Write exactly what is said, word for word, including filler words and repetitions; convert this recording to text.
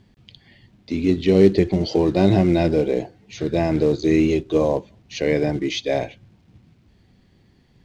دیگه جای تکون خوردن هم نداره، شده اندازه یک گاو، شایدم بیشتر.